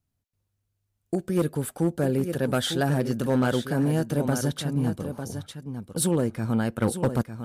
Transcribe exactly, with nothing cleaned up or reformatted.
Upírku v kúpeli treba šľahať dvoma rukami a treba začať na bruchu. Zulejka ho najprv opatrne